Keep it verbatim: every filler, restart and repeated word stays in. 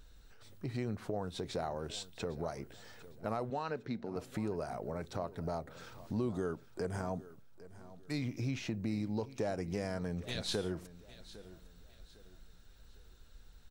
between four and six hours to write. And I wanted people to feel that when I talked about Luger and how he, he should be looked at again and yes. considered.